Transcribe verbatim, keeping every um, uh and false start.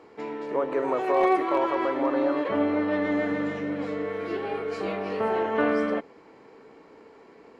You want to give him a frosty call from like one a m?